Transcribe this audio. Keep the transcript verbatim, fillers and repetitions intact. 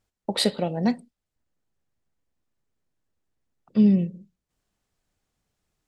혹시 그러면은? 음,